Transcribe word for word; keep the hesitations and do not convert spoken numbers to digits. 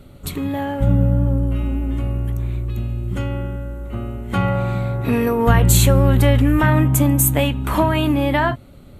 to love. And the white-shouldered mountains, they pointed up